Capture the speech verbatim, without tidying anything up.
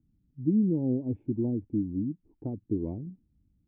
Do you know I should like to reap, cut the rye?